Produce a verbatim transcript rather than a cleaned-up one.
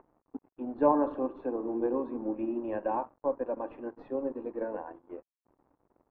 In zona sorsero numerosi mulini ad acqua per la macinazione delle granaglie.